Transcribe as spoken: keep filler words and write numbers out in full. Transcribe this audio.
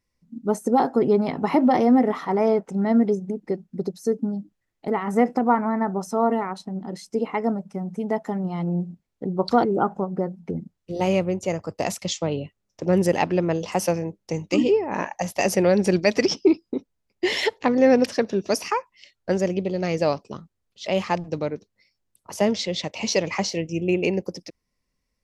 بس بقى كو- يعني بحب ايام الرحلات، الميموريز دي كانت بتبسطني. العذاب طبعا وانا بصارع عشان اشتري حاجه من الكانتين، ده كان يعني البقاء للاقوى بجد يعني. لا يا بنتي، انا كنت اذكى شويه. كنت بنزل قبل ما الحصه تنتهي، استأذن وانزل بدري قبل ما ندخل في الفسحه. انزل اجيب اللي انا عايزاه واطلع. مش اي حد برضه. اصل أنا مش مش هتحشر الحشر دي ليه؟ لان كنت